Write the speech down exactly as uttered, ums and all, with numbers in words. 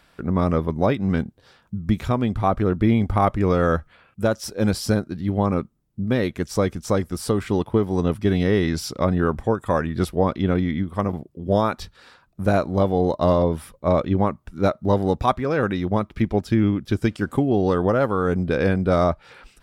an amount of enlightenment, becoming popular, being popular, that's an ascent that you want to make. It's like it's like the social equivalent of getting A's on your report card. You just want, you know, you, you kind of want that level of uh you want that level of popularity. You want people to to think you're cool or whatever. And and uh